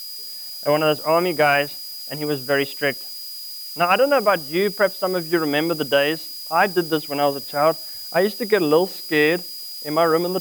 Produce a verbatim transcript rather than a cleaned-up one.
one of those army guys, and he was very strict. Now, I don't know about you, perhaps some of you remember the days. I did this when I was a child. I used to get a little scared in my room in the